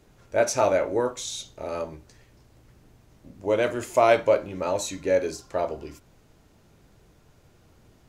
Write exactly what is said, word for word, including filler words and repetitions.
That's how that works. Um, whatever five button mouse you get is probably